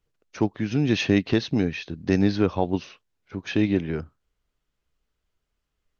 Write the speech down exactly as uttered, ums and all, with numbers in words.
Çok yüzünce şey kesmiyor işte. Deniz ve havuz çok şey geliyor.